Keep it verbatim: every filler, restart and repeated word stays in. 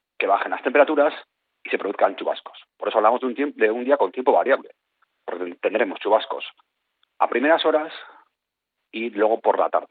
que bajen las temperaturas y se produzcan chubascos. Por eso hablamos de un, tiempo, de un día con tiempo variable, porque tendremos chubascos a primeras horas y luego por la tarde.